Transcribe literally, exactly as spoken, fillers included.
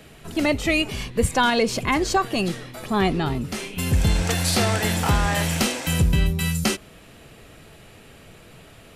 Documentary, The Stylish and Shocking Client nine.